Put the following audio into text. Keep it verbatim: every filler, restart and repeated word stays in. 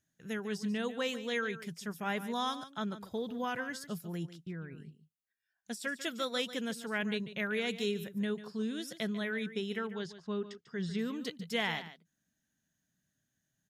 There was no way Larry could survive long on the cold waters of Lake Erie. A search of the lake and the surrounding area gave no clues, and Larry Bader was, quote, presumed dead.